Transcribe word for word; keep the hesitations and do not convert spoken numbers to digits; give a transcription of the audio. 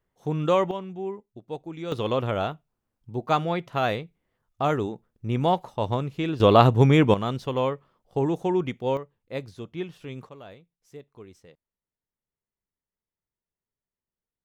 সুন্দৰবনবোৰ উপকূলীয় জলধাৰা, বোকাময় ঠাই আৰু নিমখ-সহনশীল জলাহভূমিৰ বনাঞ্চলৰ সৰু সৰু দ্বীপৰ এক জটিল শৃংখলাই ছেদ কৰিছে।